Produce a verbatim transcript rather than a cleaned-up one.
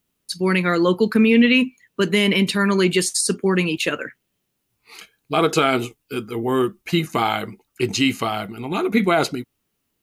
supporting our local community, but then internally just supporting each other. A lot of times the word P five and G five, and a lot of people ask me,